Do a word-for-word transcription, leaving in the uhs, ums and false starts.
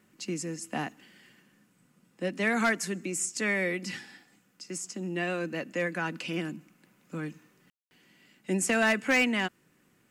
Jesus, that that their hearts would be stirred just to know that their God can, Lord. And so I pray now